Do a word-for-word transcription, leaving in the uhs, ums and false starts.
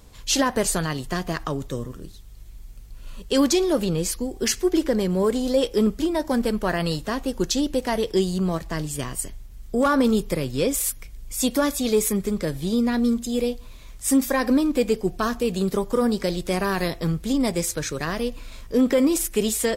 și la personalitatea autorului. Eugen Lovinescu își publică memoriile în plină contemporaneitate cu cei pe care îi imortalizează. Oamenii trăiesc, situațiile sunt încă vii în amintire, sunt fragmente decupate dintr-o cronică literară în plină desfășurare, încă nescrisă